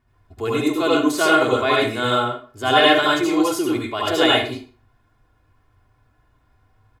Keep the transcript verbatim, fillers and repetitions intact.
company तुका लुकसाण भरपाय दिना जाल्यार तांची वस्त विकपाच्या लायकीची